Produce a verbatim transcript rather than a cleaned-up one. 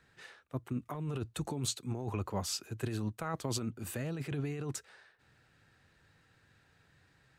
dat een andere toekomst mogelijk was. Het resultaat was een veiligere wereld